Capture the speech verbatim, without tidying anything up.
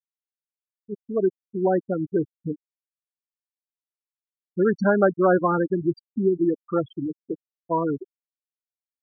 It's what it's like on this page. Every time I drive on, I can just feel the oppression. It's just hard.